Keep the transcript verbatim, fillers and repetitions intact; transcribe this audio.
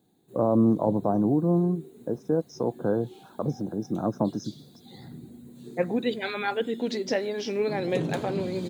Ähm, aber bei Nudeln, echt jetzt? Okay. Aber es ist ein Riesenaufwand. Die sind Ja gut, ich meine, wenn man richtig gute italienische Nudeln kann, wenn man jetzt einfach nur irgendwie